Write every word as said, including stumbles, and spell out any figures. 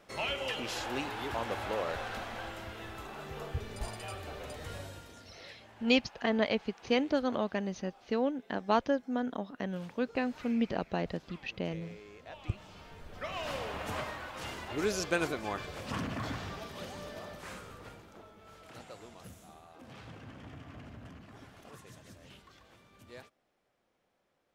He's asleep on the floor. Nebst einer effizienteren Organisation erwartet man auch einen Rückgang von Mitarbeiterdiebstählen. Who does this benefit more?